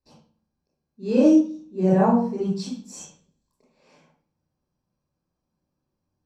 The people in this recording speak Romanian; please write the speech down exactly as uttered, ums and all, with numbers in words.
Ei erau fericiți.